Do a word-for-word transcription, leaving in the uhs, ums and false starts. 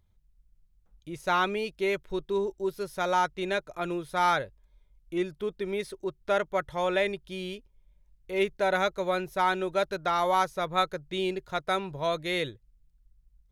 इसामी के फुतुह उस सलातिनक अनुसार, इल्तुतमिश उत्तर पठओलनि कि एहि तरहक वंशानुगत दावासभक दिन खतम भऽ गेल।